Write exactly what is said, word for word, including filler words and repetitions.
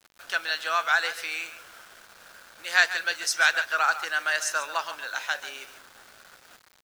كان من الجواب عليه في نهاية المجلس بعد قراءتنا ما يسر الله من الأحاديث.